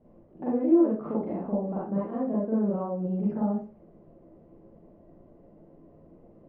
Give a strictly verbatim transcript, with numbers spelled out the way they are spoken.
I really want to cook at home, but my aunt doesn't allow me because